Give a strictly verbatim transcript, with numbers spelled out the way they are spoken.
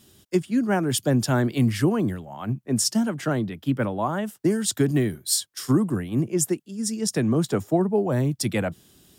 If you'd rather spend time enjoying your lawn instead of trying to keep it alive, there's good news. TruGreen is the easiest and most affordable way to get a